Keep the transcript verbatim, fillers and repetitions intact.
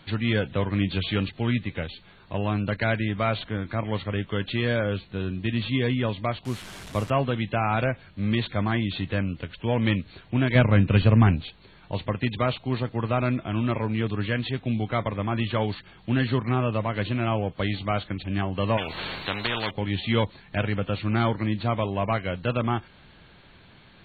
majoria d'organitzacions polítiques. L'endacari basc Carlos Garaikoetxea es dirigia ahir als bascos per tal d'evitar ara, més que mai, i citem textualment, una guerra entre germans. Els partits bascos acordaren en una reunió d'urgència convocar per demà dijous una jornada de vaga general al País Basc en senyal de dol. També la coalició Herri Batasuna organitzava la vaga de demà